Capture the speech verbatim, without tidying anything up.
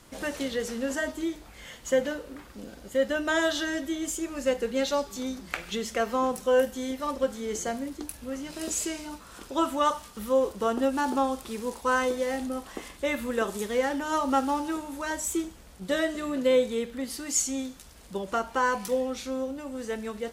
Petit Jésus nous a dit, c'est de, c'est demain jeudi si vous êtes bien gentils, jusqu'à vendredi, vendredi et samedi, vous irez séant revoir vos bonnes mamans qui vous croyaient morts, et vous leur direz alors, maman nous voici, de nous n'ayez plus souci. Bon papa, bonjour, nous vous aimions bien